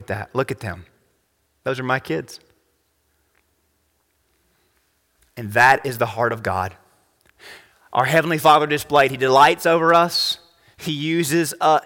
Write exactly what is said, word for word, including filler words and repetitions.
that. Look at them. Those are my kids. And that is the heart of God. Our Heavenly Father displayed. He delights over us. He uses uh,